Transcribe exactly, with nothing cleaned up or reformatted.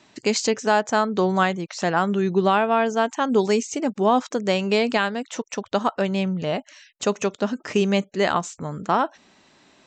geçecek zaten. Dolunay'da yükselen duygular var zaten. Dolayısıyla bu hafta dengeye gelmek çok çok daha önemli. Çok çok daha kıymetli aslında.